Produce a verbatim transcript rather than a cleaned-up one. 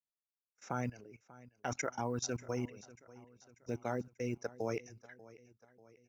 Finally, after hours of waiting, the guard bade the boy enter.